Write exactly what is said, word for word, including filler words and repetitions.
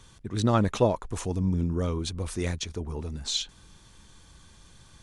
It was nine o'clock before the moon rose above the edge of the wilderness.